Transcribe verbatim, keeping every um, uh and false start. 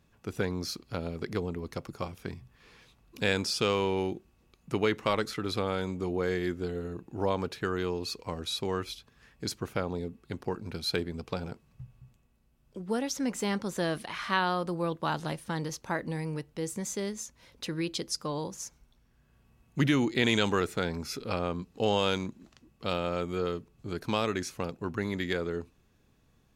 the things uh, that go into a cup of coffee. And so the way products are designed, the way their raw materials are sourced is profoundly important to saving the planet. What are some examples of how the World Wildlife Fund is partnering with businesses to reach its goals? We do any number of things. Um, on uh, the the commodities front, we're bringing together